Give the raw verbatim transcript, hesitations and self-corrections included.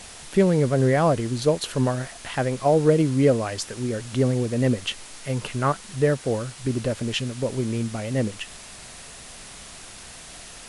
Feeling of unreality results from our having already realized that we are dealing with an image, and cannot, therefore, be the definition of what we mean by an image.